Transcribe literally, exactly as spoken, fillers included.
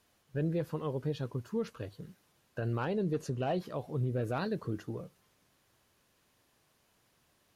Wenn wir von europäischer Kultur sprechen, dann meinen wir zugleich auch universale Kultur.